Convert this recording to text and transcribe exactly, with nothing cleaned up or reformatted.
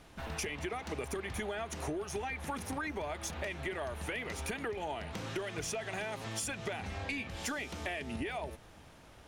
Change it up with a thirty-two ounce Coors Light for three bucks and get our famous tenderloin. During the second half, sit back, eat, drink, and yell.